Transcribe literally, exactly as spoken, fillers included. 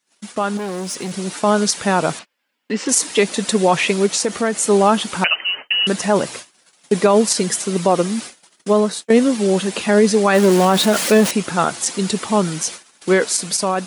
by mills into the finest powder. This is subjected to washing, which separates the lighter part metallic. The gold sinks to the bottom, while a stream of water carries away the lighter, earthy parts into ponds, where it subsides